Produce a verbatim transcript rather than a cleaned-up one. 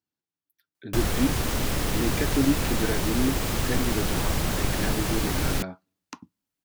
Depuis, les catholiques de la ville peignent le drap avec l'arrivée des Gravats.